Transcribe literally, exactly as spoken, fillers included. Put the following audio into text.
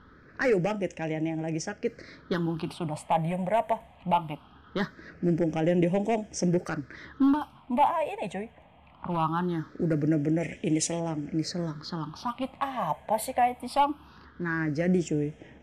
Ayo bangkit kalian yang lagi sakit, yang mungkin sudah stadium berapa, bangkit ya. Mumpung kalian di Hong Kong, sembuhkan. Mbak, Mbak A ini cuy, ruangannya udah bener-bener ini selang, ini selang, selang. Sakit apa sih kayak Tisam? Nah jadi cuy,